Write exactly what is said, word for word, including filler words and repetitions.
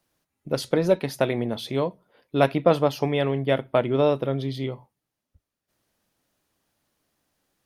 Després d'aquesta eliminació, l'equip es va sumir en un llarg període de transició.